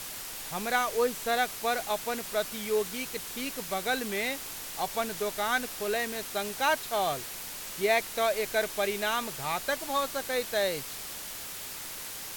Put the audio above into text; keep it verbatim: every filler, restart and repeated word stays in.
हमरा ओहि सड़क पर अपन प्रतियोगीक ठीक बगलमे अपन दोकान खोलयमे शङ्का छल, किएक तँ एकर परिणाम घातक भऽ सकैत अछि।